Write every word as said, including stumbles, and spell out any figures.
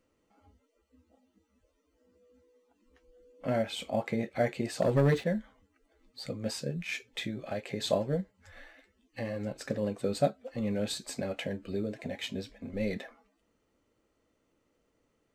our I K Solver right here. So message to I K Solver, and that's going to link those up, and you notice it's now turned blue and the connection has been made.